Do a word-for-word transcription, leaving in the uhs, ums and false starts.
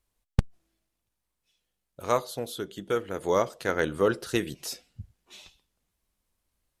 Rares sont ceux qui peuvent la voir car elle vole très vite.